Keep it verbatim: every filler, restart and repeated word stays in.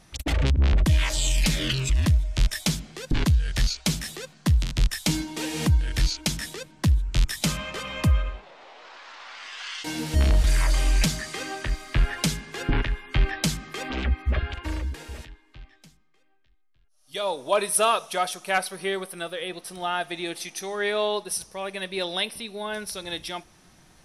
Yo, what is up? Joshua Casper here with another Ableton Live video tutorial. This is probably going to be a lengthy one, so I'm going to jump